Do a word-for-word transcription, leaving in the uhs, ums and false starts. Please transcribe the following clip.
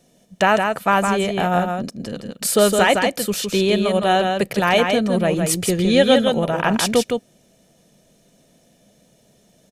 da, da quasi äh, zur Seite, Seite zu stehen oder begleiten oder inspirieren oder anstupsen.